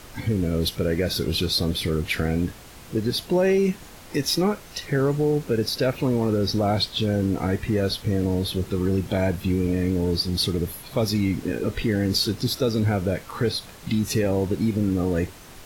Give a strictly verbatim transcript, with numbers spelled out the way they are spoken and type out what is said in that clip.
who knows, but I guess it was just some sort of trend. The display, it's not terrible, but it's definitely one of those last-gen I P S panels with the really bad viewing angles and sort of the fuzzy appearance. It just doesn't have that crisp detail that even the like